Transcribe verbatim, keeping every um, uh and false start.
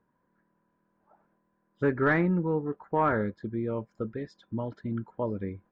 The grain will require to be of the best malting quality.